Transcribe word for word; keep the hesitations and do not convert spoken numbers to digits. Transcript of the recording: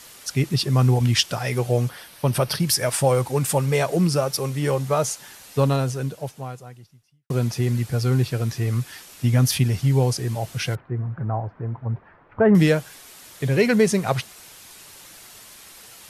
Es geht nicht immer nur um die Steigerung von Vertriebserfolg und von mehr Umsatz und wie und was, sondern es sind oftmals eigentlich die tieferen Themen, die persönlicheren Themen, die ganz viele Heroes eben auch beschäftigen. Und genau aus dem Grund sprechen wir in regelmäßigen Abständen